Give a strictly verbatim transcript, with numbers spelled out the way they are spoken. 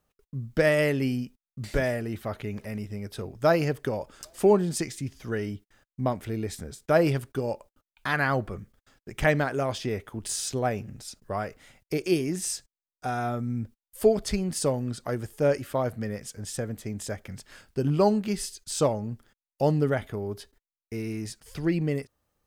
barely, barely fucking anything at all. They have got four hundred sixty-three monthly listeners. They have got an album that came out last year called Slains, right? It is um, fourteen songs over thirty-five minutes and seventeen seconds. The longest song on the record is three minutes